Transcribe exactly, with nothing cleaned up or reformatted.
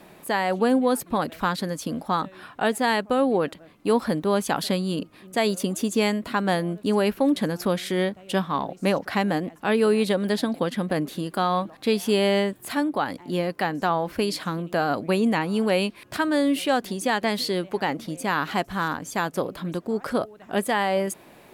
在 Wentworth Point 发生的情况，而在 Burwood 有很多小生意，在疫情期间，他们因为封城的措施，只好没有开门。而由于人们的生活成本提高，这些餐馆也感到非常的为难，因为他们需要提价，但是不敢提价，害怕吓走他们的顾客。而在